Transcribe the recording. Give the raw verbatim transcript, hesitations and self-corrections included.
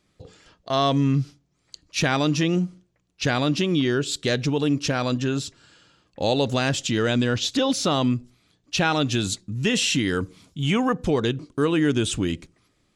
Um, challenging, challenging year, scheduling challenges all of last year, and there are still some challenges this year. You reported earlier this week